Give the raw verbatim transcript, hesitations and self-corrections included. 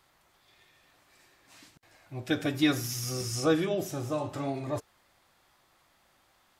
Вот это дед завелся, завтра он рас...